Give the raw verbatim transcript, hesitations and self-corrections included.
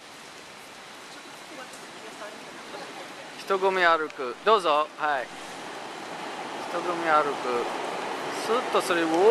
人混み歩く。どうぞ。はい。人混み歩く。スッとする。